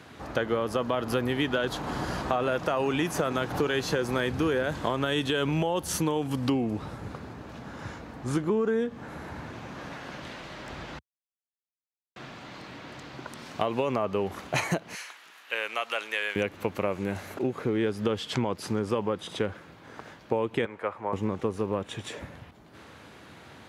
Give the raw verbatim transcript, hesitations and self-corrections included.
Tego za bardzo nie widać, ale ta ulica, na której się znajduje, ona idzie mocno w dół. Z góry albo na dół. Nadal nie wiem, jak poprawnie. Uchył jest dość mocny, zobaczcie. Po okienkach można to zobaczyć.